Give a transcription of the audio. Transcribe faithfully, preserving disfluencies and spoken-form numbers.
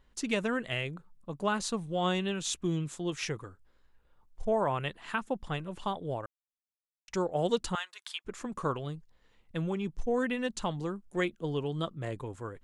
Together an egg, a glass of wine, and a spoonful of sugar. Pour on it half a pint of hot water. Stir all the time to keep it from curdling, and when you pour it in a tumbler, grate a little nutmeg over it.